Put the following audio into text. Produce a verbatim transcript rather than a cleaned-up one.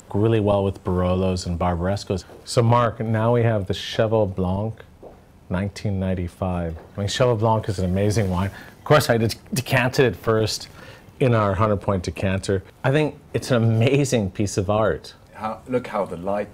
really well with Barolos and Barbarescos. So Mark, now we have the Cheval Blanc, nineteen ninety-five. I mean, Cheval Blanc is an amazing wine. Of course, I dec decanted it first in our hundred point decanter. I think it's an amazing piece of art. How, look how the light